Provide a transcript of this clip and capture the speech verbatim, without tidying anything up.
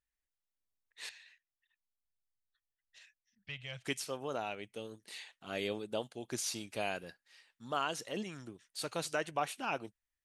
Fica, fica desfavorável. Então, aí eu dá um pouco assim, cara. Mas é lindo. Só que é uma cidade debaixo d'água.